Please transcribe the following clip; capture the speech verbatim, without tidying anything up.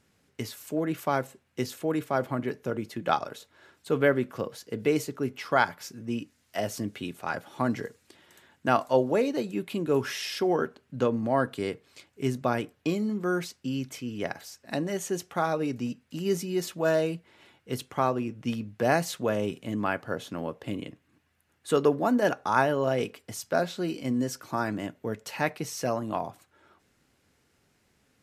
is forty-five is four thousand five hundred thirty-two dollars. So very close. It basically tracks the S and P five hundred. Now, a way that you can go short the market is by inverse E T Fs. And this is probably the easiest way. It's probably the best way in my personal opinion. So the one that I like, especially in this climate where tech is selling off,